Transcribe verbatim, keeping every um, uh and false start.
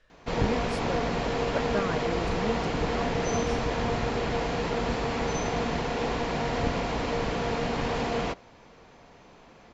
He never spoke, but died almost immediately afterwards.